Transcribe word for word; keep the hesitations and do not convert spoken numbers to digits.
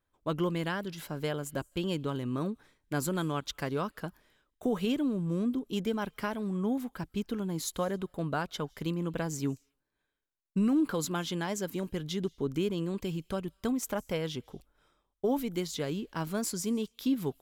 O aglomerado de favelas da Penha e do Alemão, na zona norte carioca, correram o mundo e demarcaram um novo capítulo na história do combate ao crime no Brasil. Nunca os marginais haviam perdido poder em um território tão estratégico. Houve desde aí avanços inequívocos